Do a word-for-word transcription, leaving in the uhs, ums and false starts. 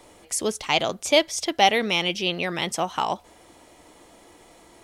was titled Tips to Better Managing Your Mental Health.